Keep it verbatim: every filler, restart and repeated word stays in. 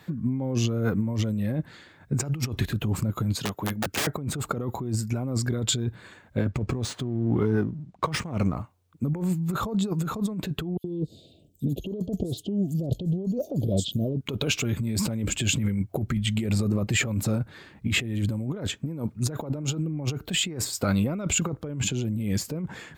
Może, może nie. Za dużo tych tytułów na koniec roku. Jakby ta końcówka roku jest dla nas graczy po prostu koszmarna. No bo wychodzi, wychodzą tytuły, które po prostu warto byłoby ograć. No ale to też człowiek nie jest w stanie przecież, nie wiem, kupić gier za dwa tysiące i siedzieć w domu grać. Nie no, zakładam, że no może ktoś jest w stanie. Ja na przykład powiem szczerze, nie jestem.